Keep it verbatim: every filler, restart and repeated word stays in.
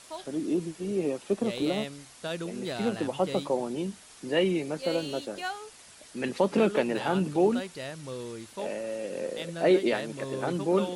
فريق ايه دي؟ هي الفكره vậy كلها em tới đúng ان giờ الفيفا بتبقى làm حاطه chi قوانين زي مثلا gì مثلا chứ من فتره Tới lúc كان nào anh cũng الهاند بول tới trễ mười phút, آه em nên اي tới trễ يعني كانت mười الهاند phút بول luôn.